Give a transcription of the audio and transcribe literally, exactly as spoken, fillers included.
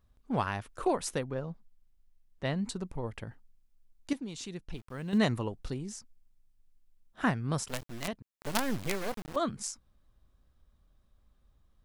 Why, of course they will. Then to the porter. Give me a sheet of paper and an envelope, please. I must let Ned know that I'm here at once.